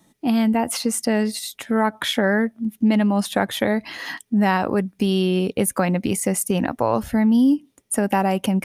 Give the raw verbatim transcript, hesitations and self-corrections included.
And that's just a structure, minimal structure that would be, is going to be sustainable for me so that I can